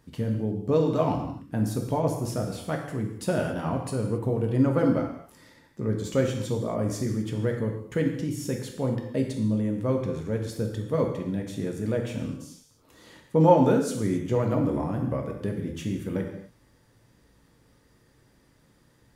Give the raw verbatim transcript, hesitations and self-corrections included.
and will build on and surpass the satisfactory turnout uh, recorded in November. The registration saw the I E C reach a record twenty-six point eight million voters registered to vote in next year's elections. For more on this, we joined on the line by the Deputy Chief Elect